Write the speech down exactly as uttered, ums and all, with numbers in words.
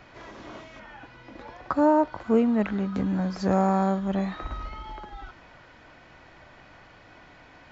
как вымерли динозавры